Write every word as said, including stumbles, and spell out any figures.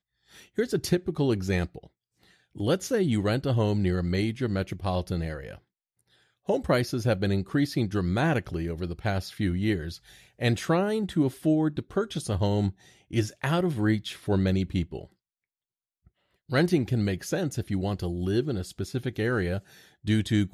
Here's a typical example. Let's say you rent a home near a major metropolitan area. Home prices have been increasing dramatically over the past few years, and trying to afford to purchase a home is out of reach for many people. Renting can make sense if you want to live in a specific area due to